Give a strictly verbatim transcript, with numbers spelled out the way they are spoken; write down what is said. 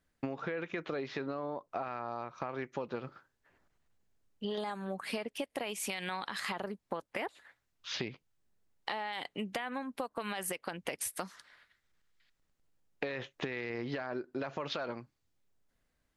Mujer que traicionó a Harry Potter. La mujer que traicionó a Harry Potter. Sí. Ah, dame un poco más de contexto. Este, ya, la forzaron.